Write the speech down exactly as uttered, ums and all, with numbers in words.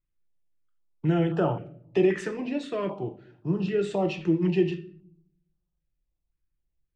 Não, então, teria que ser um dia só, pô. Um dia só, tipo, um dia de